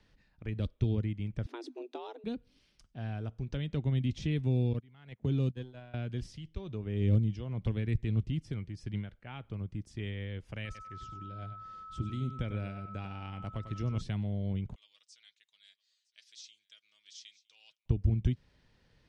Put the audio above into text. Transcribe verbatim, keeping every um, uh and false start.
redattori di interface punto org. Eh, l'appuntamento, come dicevo, rimane quello del, del sito, dove ogni giorno troverete notizie, notizie di mercato, notizie fresche sul, sull'Inter. Da, da qualche giorno siamo in collaborazione anche con F C Inter novecentootto punto it